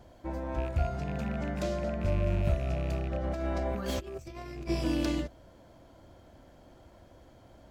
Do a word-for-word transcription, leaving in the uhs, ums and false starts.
我听见你